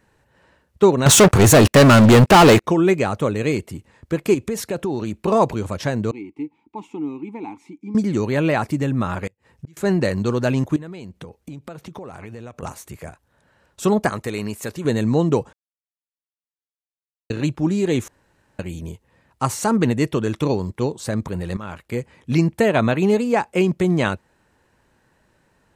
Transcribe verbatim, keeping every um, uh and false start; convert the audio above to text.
Torna a sorpresa il tema ambientale collegato alle reti, perché i pescatori, proprio facendo reti, possono rivelarsi i migliori alleati del mare, difendendolo dall'inquinamento, in particolare della plastica. Sono tante le iniziative nel mondo per ripulire i marini. A San Benedetto del Tronto, sempre nelle Marche, l'intera marineria è impegnata